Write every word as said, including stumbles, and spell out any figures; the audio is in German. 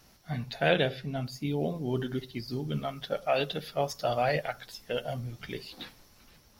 Ein Teil der Finanzierung wurde durch die sogenannte Alte Försterei-Aktie ermöglicht.